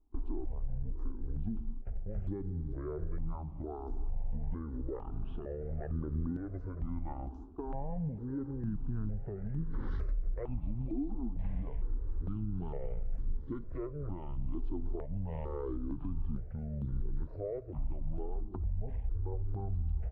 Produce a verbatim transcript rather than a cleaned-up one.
Dân về an ninh an toàn đều của bạn sau năm lần nữa nó sẽ như nào? Có một doanh nghiệp nhận thấy anh cũng ước được gì ạ, nhưng mà chắc chắn là những sản phẩm này ở trên thị trường nó khó thành công lắm, mất năm năm